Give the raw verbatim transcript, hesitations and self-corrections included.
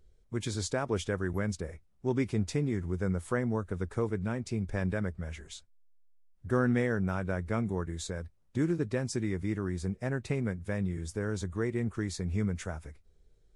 which is established every Wednesday, will be continued within the framework of the COVID nineteen pandemic measures. Gurn Mayor Nadai Gungordu said, due to the density of eateries and entertainment venues there is a great increase in human traffic.